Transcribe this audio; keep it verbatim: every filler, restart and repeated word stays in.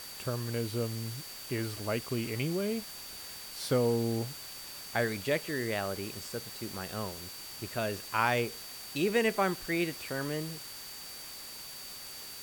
determinism is likely anyway. So I reject your reality and substitute my own, because I, even if I'm predetermined,